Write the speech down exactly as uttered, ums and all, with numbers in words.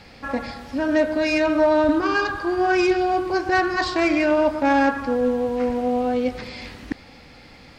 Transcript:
З великою ломакою поза нашою хатою.